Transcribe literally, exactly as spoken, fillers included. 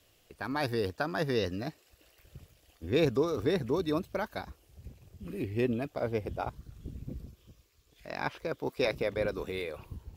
Tá mais verde, tá mais verde, né? Verdou, verdou de ontem pra cá. Ligeiro, né? Pra verdar. É, acho que é porque aqui é a beira do rio.